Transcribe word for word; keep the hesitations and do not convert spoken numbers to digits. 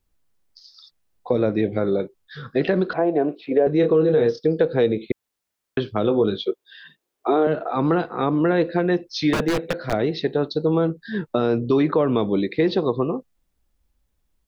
কলা দিয়ে ভালো লাগে। এটা আমি খাইনি, আমি চিড়া দিয়ে কোনোদিন আইসক্রিমটা খাইনি, খেয়ে বেশ ভালো বলেছো। আর আমরা আমরা এখানে চিড়া দিয়ে একটা খাই, সেটা হচ্ছে তোমার আহ, দই কর্মা বলি, খেয়েছো কখনো?